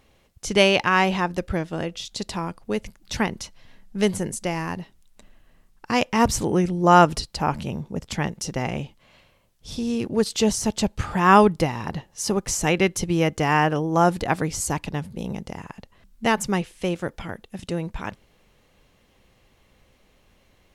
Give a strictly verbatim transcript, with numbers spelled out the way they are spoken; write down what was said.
Today I have the privilege to talk with Trent, Vincent's dad. I absolutely loved talking with Trent today. He was just such a proud dad, so excited to be a dad, loved every second of being a dad. That's my favorite part of doing podcasts.